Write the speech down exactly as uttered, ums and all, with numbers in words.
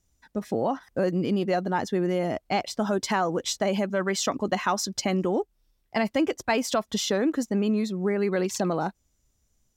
before, in any of the other nights we were there, at the hotel, which they have a restaurant called the House of Tandoor. And I think it's based off Dishoom because the menu's really, really similar.